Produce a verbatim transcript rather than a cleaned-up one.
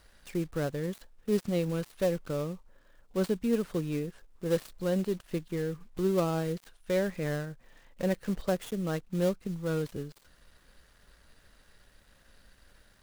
three brothers, whose name was Ferko, was a beautiful youth, with a splendid figure, blue eyes, fair hair, and a complexion like milk and roses.